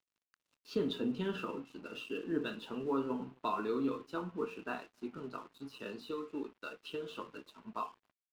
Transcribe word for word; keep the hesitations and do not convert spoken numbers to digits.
现存天守指的是日本城国中保留有江户时代及更早之前修筑的天守的城堡。